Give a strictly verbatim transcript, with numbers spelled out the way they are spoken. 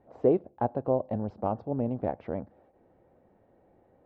Safe, ethical, and responsible manufacturing.